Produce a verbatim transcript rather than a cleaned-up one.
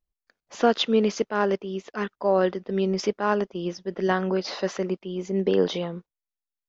Such municipalities are called the municipalities with language facilities in Belgium.